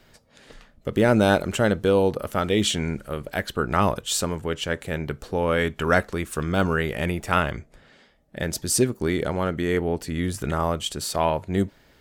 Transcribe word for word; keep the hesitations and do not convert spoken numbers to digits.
But beyond that, I'm trying to build a foundation of expert knowledge, some of which I can deploy directly from memory anytime. And specifically, I want to be able to use the knowledge to solve new